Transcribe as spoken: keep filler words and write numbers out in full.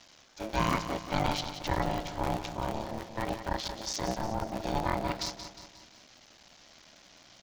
And as we finished Journey twenty twenty on the thirty-first of December, we'll begin our next